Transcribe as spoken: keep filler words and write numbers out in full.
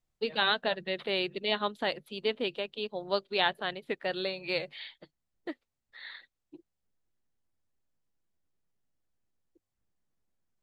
भी कहाँ करते थे, इतने हम सा- सीधे थे क्या कि होमवर्क भी आसानी से कर लेंगे।